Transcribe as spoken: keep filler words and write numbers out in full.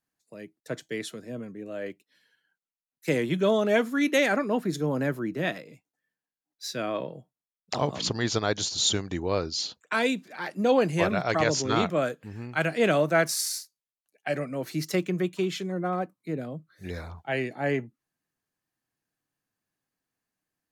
like touch base with him and be like, okay, are you going every day? I don't know if he's going every day. So, oh, um, for some reason I just assumed he was. I, I knowing him but I, probably, I guess not. But mm-hmm. I don't. You know, that's. I don't know if he's taking vacation or not. You know. Yeah. I. I.